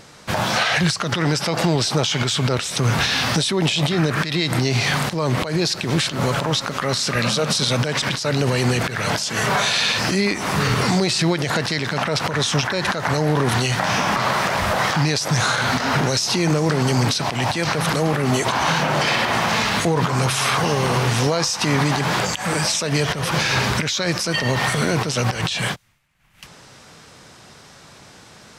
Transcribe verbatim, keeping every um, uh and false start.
с которыми столкнулось наше государство. На сегодняшний день на передний план повестки вышел вопрос как раз с реализацией задач специальной военной операции. И мы сегодня хотели как раз порассуждать, как на уровне местных властей, на уровне муниципалитетов, на уровне органов э, власти в виде советов решается эта, эта задача.